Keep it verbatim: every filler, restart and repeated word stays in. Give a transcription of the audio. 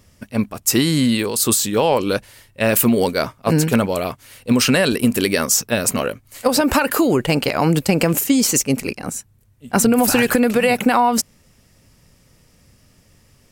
empati och social eh, förmåga att mm. kunna vara emotionell intelligens eh, snarare. Och sen parkour tänker jag, om du tänker en fysisk intelligens. Alltså då måste Verkligen. du kunna beräkna av